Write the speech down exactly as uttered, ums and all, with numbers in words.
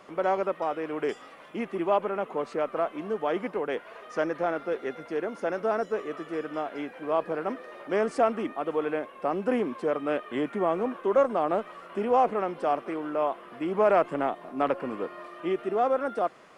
പരമ്പരാഗത പാതയിലൂടെ ഈ തിരുവാഭരണ ഘോഷയാത്ര ഇന്ന് വൈകിട്ടോടെ സന്നിധാനത്ത് എത്തിച്ചേരും. സന്നിധാനത്ത് എത്തിച്ചേരുന്ന ഈ തിരുവാഭരണം മേൽശാന്തിയും അതുപോലെ തന്നെ തന്ത്രിയും ചേർന്ന് ഏറ്റുവാങ്ങും. തുടർന്നാണ് തിരുവാഭരണം ചാർത്തിയുള്ള ദീപാരാധന നടക്കുന്നത്. ഈ തിരുവാഭരണം ചാർത്തി